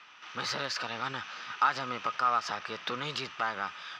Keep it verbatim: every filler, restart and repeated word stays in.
मिसरस करेगा ना, आज हमें पक्का वासा कि तू नहीं जीत पाएगा।